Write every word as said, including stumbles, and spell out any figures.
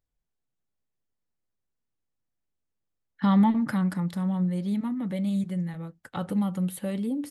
Tamam kankam tamam vereyim ama beni iyi dinle bak. Adım adım söyleyeyim.